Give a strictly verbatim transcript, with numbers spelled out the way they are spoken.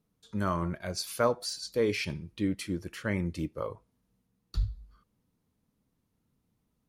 Known as Phelps Station due to the train depot.